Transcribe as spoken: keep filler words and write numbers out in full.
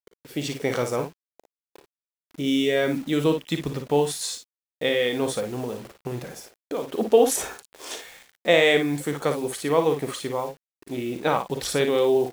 fingir que tem razão. E, um, e os outros tipos de posts, é, não sei, não me lembro, não interessa. O post é, foi por causa do festival, ou aqui um festival. E, ah, o terceiro é o